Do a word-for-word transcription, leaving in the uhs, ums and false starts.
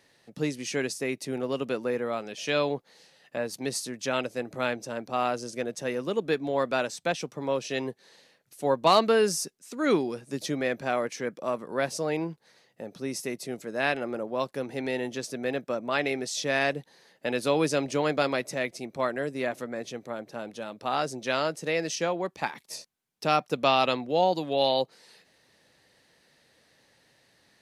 And please be sure to stay tuned a little bit later on the show, as Mister Jonathan Primetime Paz is going to tell you a little bit more about a special promotion for Bombas through the two-man power trip of wrestling. And please stay tuned for that, and I'm going to welcome him in in just a minute. But my name is Chad, and as always, I'm joined by my tag team partner, the aforementioned Primetime John Paz. And John, today on the show, we're packed. Top to bottom, wall to wall.